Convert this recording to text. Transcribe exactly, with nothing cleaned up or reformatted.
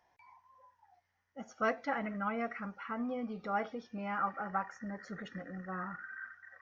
Es folgte eine neue Kampagne, die deutlich mehr auf Erwachsene zugeschnitten war.